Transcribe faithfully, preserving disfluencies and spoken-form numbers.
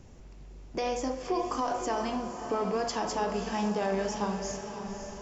There is a food court selling Bubur Cha Cha behind Dario's house.